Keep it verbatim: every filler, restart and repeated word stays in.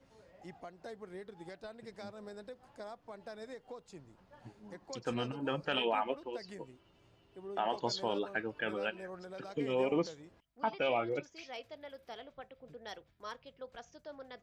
ఈ పంట ఇప్పుడు రేటు దిగటానికి కారణం ఏంటంటే క్రాప్ పంట అనేది ఎక్కువ వచ్చింది, ఎక్కువ తగ్గింది. ఇప్పుడు రైతన్నలు తలలు పట్టుకుంటున్నారు. మార్కెట్లో ప్రస్తుతం ఉన్న